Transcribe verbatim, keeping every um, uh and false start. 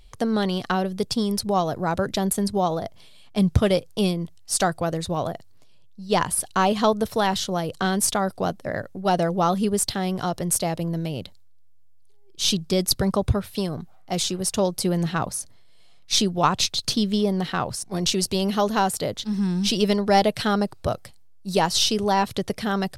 the money out of the teen's wallet, Robert Jensen's wallet, and put it in Starkweather's wallet. Yes, I held the flashlight on Starkweather Weather while he was tying up and stabbing the maid. She did sprinkle perfume, as she was told to in the house. She watched T V in the house when she was being held hostage. Mm-hmm. She even read a comic book. Yes, she laughed at the comic